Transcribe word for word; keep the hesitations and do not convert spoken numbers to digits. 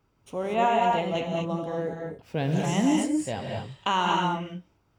Euphoria and they're like no longer friends. friends. Yeah. Um,